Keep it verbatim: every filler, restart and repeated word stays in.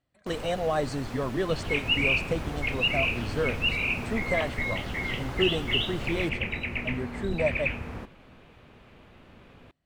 Analyzes your real estate deals taking into account reserves, true cash flow, including depreciation, and your true net equity.